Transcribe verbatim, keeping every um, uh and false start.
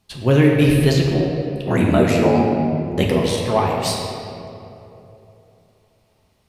So whether it be physical or emotional, they go stripes.